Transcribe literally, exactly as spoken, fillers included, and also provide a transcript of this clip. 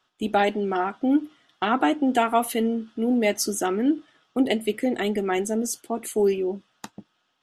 Die beiden Marken arbeiten daraufhin nunmehr zusammen und entwickeln ein gemeinsames Portfolio.